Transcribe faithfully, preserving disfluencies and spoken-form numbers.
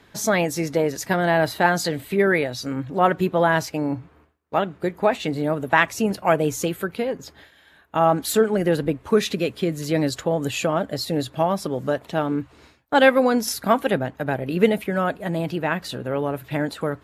Science these days, it's coming at us fast and furious, and a lot of people asking a lot of good questions. You know, the vaccines, are they safe for kids? Um, certainly there's a big push to get kids as young as twelve the shot as soon as possible, but um, not everyone's confident about, about it. Even if you're not an anti-vaxxer, there are a lot of parents who are